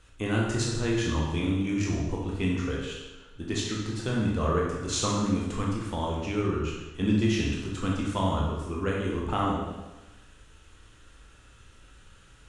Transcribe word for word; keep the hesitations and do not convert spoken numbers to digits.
In anticipation of the unusual public interest, the District Attorney directed the summoning of twenty-five jurors, in addition to the twenty-five of the regular panel.